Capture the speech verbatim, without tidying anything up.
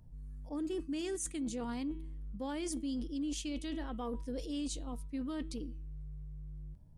Only males can join, boys being initiated about the age of puberty.